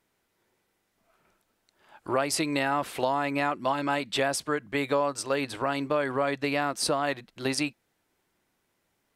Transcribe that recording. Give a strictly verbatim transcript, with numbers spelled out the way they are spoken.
Racing now, flying out, my mate Jasper at big odds, leads Rainbow Road the outside. Lizzie